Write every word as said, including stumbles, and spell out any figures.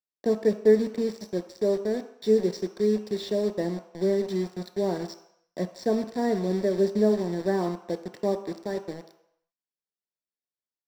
So for thirty pieces of silver, Judas agreed to show them where Jesus was, at some time when there was no one around but the twelve disciples.